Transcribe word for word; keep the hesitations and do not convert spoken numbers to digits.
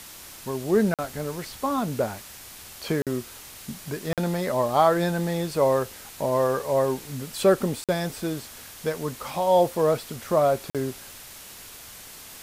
where we're not going to respond back to the enemy or our enemies or, or, or the circumstances that would call for us to try to